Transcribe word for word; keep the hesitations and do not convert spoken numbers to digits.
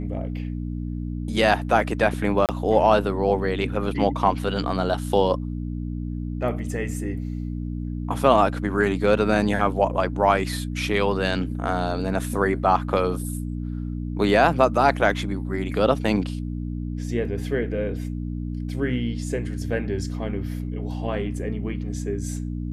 back. Yeah, that could definitely work, or either or really, whoever's more confident on the left foot. That'd be tasty. I feel like that could be really good, and then you have what, like Rice, Shielding, um, and then a three back of, well, yeah, that that could actually be really good, I think. Because yeah, the three the three central defenders kind of, it will hide any weaknesses.